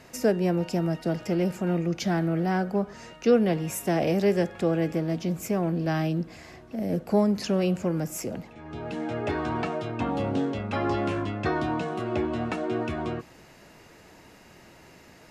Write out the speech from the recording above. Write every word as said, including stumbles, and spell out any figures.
Abbiamo chiamato al telefono Luciano Lago, giornalista e redattore dell'agenzia online eh, Controinformazione.